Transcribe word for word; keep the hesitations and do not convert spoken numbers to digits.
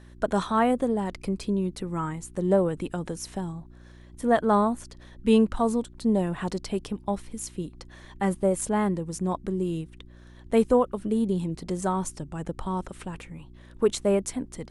but the higher the lad continued to rise, the lower the others fell, till at last, being puzzled to know how to take him off his feet, as their slander was not believed, they thought of leading him to disaster by the path of flattery, which they attempted,